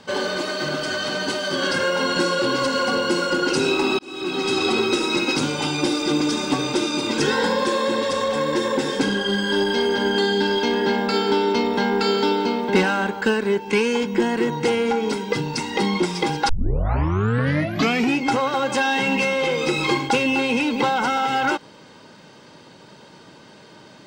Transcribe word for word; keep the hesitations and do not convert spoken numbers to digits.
करते करते कहीं खो जाएंगे इन्हीं बहारों।